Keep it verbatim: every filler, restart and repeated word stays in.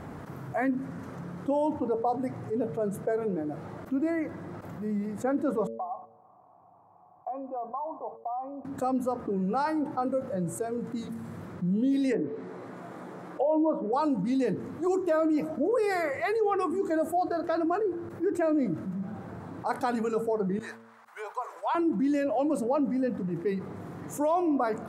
and told to the public in a transparent manner. Today, the census was passed, and the amount of fine comes up to nine hundred seventy million, almost one billion. You tell me, who, any one of you can afford that kind of money? You tell me. I can't even afford a billion. We have got one billion, almost one billion to be paid from my